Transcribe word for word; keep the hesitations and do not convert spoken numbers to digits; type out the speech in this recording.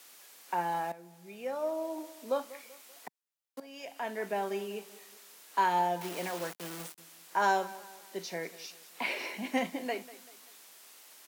a real look at the underbelly of the inner workings of the church. And I